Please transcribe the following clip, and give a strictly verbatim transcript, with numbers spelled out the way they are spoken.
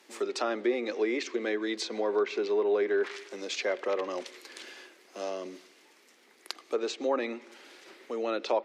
For the time being, at least, we may read some more verses a little later in this chapter. I don't know. Um, but this morning, we want to talk